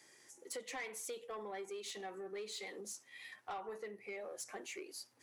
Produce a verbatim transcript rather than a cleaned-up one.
to try and seek normalization of relations uh, with imperialist countries.